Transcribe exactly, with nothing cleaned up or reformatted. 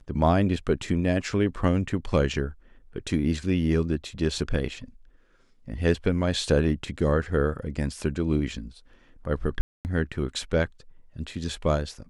The mind is but too naturally prone to pleasure, but too easily yielded to dissipation. It has been my study to guard her against their delusions, by preparing her to expect and to despise them.